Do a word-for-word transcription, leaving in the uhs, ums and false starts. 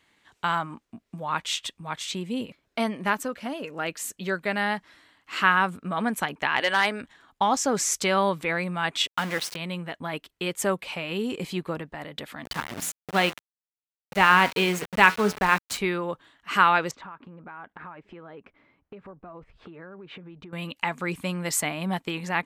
um, watched watched T V. And that's okay. Like, you're going to have moments like that. And I'm also still very much understanding that, like, it's okay if you go to bed at different times. Like, that is, that goes back to how I was talking about how I feel like if we're both here, we should be doing everything the same at the exact